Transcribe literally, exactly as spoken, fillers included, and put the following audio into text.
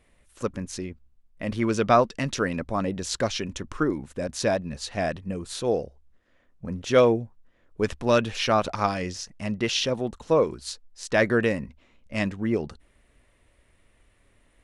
flippancy, and he was about entering upon a discussion to prove that sadness had no soul, when Joe, with bloodshot eyes and disheveled clothes, staggered in and reeled